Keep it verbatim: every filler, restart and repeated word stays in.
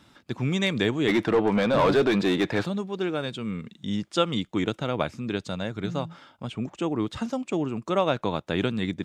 근데 국민의힘 내부 얘기 들어보면은 네. 어제도 이제 이게 대선 후보들 간에 좀 이점이 있고 이렇다라고 말씀드렸잖아요. 그래서 음. 아마 전국적으로 찬성 쪽으로 좀 끌어갈 것 같다 이런 얘기들이